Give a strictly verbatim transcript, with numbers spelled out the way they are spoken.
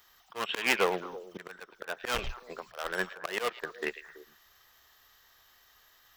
conseguido un nivel de cooperación incomparablemente mayor que el que